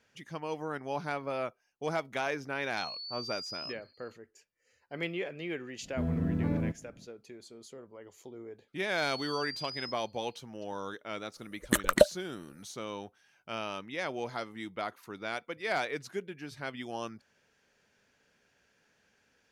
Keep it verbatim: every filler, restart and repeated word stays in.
You come over and we'll have a we'll have guys' night out. How's that sound? Yeah, perfect. I mean, you and you had reached out when we were doing the next episode too, so it was sort of like a fluid. Yeah, we were already talking about Baltimore. Uh, that's going to be coming up soon. So, um, yeah, we'll have you back for that. But yeah, it's good to just have you on.